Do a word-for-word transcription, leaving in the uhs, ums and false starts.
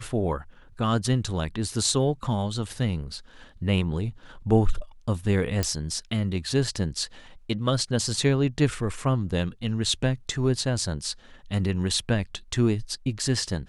four. God's intellect is the sole cause of things, namely, both of their essence and existence. It must necessarily differ from them in respect to its essence and in respect to its existence.